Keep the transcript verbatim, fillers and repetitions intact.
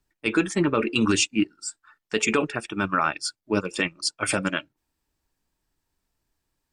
A good thing about English is that you don't have to memorize whether things are feminine.